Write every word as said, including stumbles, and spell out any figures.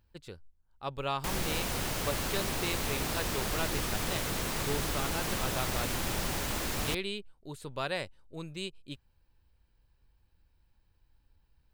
च, अब्राहम ने बच्चन ते प्रियंका चोपड़ा दे कन्नै दोस्ताना च अदाकारी कीती, जेह्‌ड़ी उस ब'रै उं'दी इक